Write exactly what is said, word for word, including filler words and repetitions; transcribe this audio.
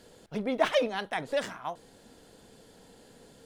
เฮ้ยไม่ได้งานแต่งเสื้อขาว